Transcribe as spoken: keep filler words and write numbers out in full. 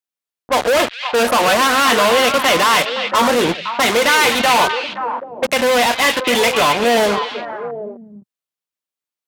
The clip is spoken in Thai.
บอกโอ๊ยเบอร์สองร้อยห้าห้าน้องยังไงก็ใส่ได้เอามาถึงใส่ไม่ได้อีดอกเป็นกระเทยแอปแอดจะตินเล็กหรองง